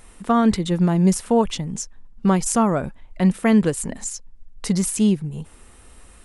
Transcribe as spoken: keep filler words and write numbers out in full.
advantage of my misfortunes, my sorrow, and friendlessness, to deceive me.